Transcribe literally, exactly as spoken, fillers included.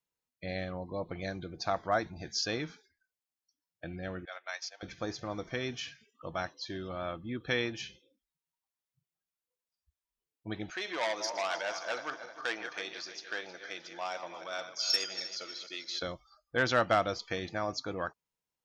And we'll go up again to the top right and hit save. And there we've got a nice image placement on the page. Go back to uh, view page. We can preview all this live. As, as we're creating the pages, it's creating the page live on the web. It's saving it, so to speak. So there's our About Us page. Now let's go to our